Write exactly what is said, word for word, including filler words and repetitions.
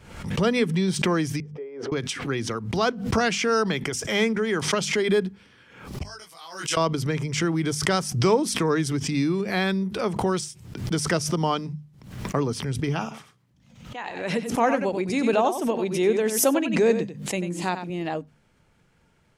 Plenty of news stories these days which raise our blood pressure, make us angry or frustrated. Part of our job is making sure we discuss those stories with you and, of course, discuss them on our listeners' behalf. Yeah, it's, it's part, part of what we do, but also what we do. There's so many good things happening out